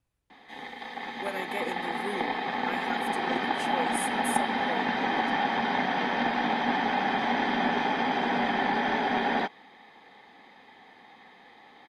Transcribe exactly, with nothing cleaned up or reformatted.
when I get in the room, I have to make a choice at some point.